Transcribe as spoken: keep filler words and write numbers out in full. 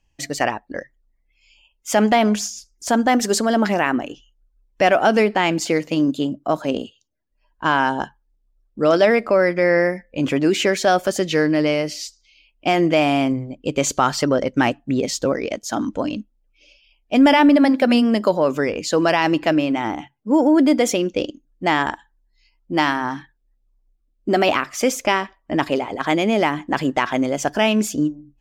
ko sa Rappler. Sometimes, sometimes gusto mo lang makiramay. Pero other times you're thinking, okay, uh, roll a recorder, introduce yourself as a journalist, and then it is possible it might be a story at some point. And marami naman kaming nagko-cover eh. So marami kami na who, who did the same thing. Na, na, na may access ka, na nakilala ka na nila, nakita ka nila sa crime scene.